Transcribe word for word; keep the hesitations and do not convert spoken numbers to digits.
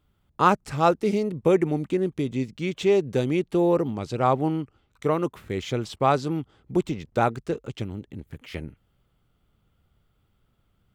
اتھ حالتہِ ہٕنٛدۍ بٔڑۍ مُمکِنہٕ پیچیدگیٚ چھےٚ دٲیمی طور منٛزراوُن، کرونِک فیشل سپازم، بٕتھِچ دگ، تہٕ أچھن ہُنٛد انفیکشن۔